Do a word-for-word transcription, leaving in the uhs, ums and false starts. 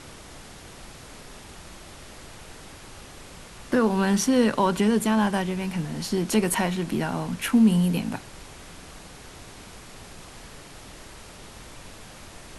对，我们是，我觉得加拿大这边可能是这个菜是比较出名一点吧。